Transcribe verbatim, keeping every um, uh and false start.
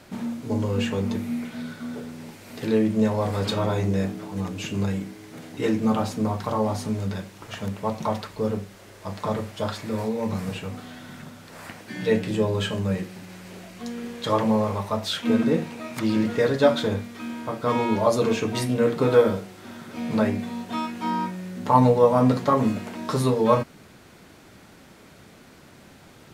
муну ошентип телевиденияларга чыгарайын деп, анан ушундай элдин арасында аткара аласыңбы деп ошентип аткартып көрүп, аткарып жакшы деп алып анан ошо бир-эки жолу ошондой чыгармаларга катышып келди. Ийгиликтери жакшы. Пока бул азыр ошо биздин өлкөдө мындай таанылбагандыктан кызыгуу